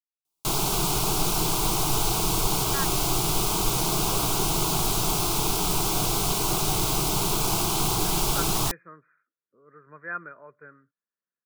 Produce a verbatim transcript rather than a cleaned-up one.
Ostatni miesiąc rozmawiamy o tym,